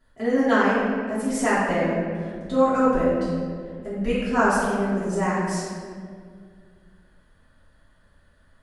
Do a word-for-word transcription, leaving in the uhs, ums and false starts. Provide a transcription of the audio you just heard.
And in the night, as he sat there, the door opened, and Big Klaus came in with his axe.